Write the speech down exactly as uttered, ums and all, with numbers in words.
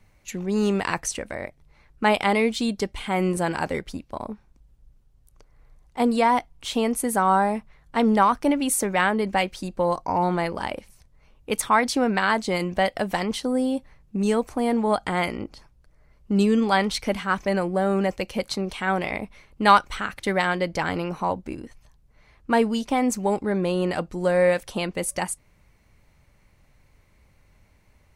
dream extrovert. My energy depends on other people. And yet, chances are, I'm not going to be surrounded by people all my life. It's hard to imagine, but eventually, meal plan will end. Noon lunch could happen alone at the kitchen counter, not packed around a dining hall booth. My weekends won't remain a blur of campus destinations.